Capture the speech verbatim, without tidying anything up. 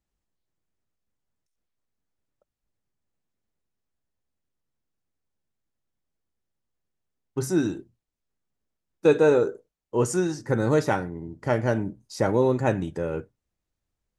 不是，对对，我是可能会想看看，想问问看你的